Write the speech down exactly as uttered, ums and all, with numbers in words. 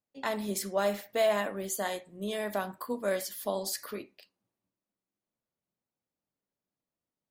He and his wife Bea reside near Vancouver's False Creek.